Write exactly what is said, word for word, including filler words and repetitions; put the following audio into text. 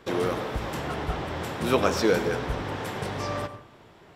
무조건 같이 찍어야 돼요.